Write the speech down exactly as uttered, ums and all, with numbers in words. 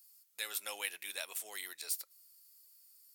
there was no way to do that before. You were just